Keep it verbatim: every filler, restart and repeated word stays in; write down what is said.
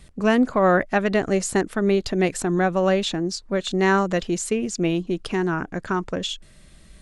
Glencore evidently sent for me to make some revelations, which now that he sees me, he cannot accomplish.